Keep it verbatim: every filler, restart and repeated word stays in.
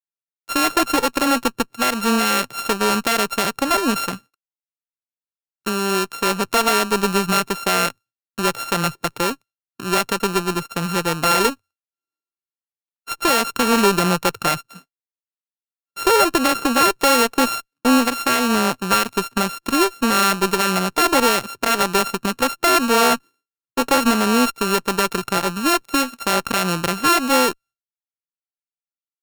Чи я хочу отримати підтвердження, що волонтери – це економніше? І чи готова я буду дізнатися, якщо навпаки? Як я тоді буду з цим жити далі? Що я скажу людям у подкасті? Що вам туди сказати, якусь універсальну вартість майстрів на будівельному таборі? Справа досить непроста, бо у кожному місці є по декілька об'єктів, це окремі бригади,